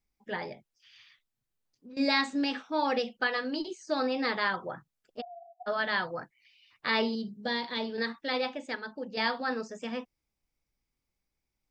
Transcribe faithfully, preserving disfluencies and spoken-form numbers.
playa. Las mejores para mí son en Aragua, en Aragua. Ahí va- hay unas playas que se llama Cuyagua, no sé si has